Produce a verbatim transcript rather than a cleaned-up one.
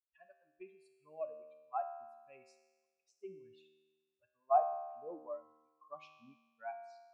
kind of ambitious glory which lighted his face, extinguished like the light of glowworm that crushed beneath grass.